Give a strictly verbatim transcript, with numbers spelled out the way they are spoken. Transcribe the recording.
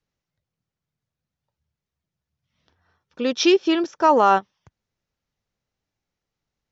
включи фильм скала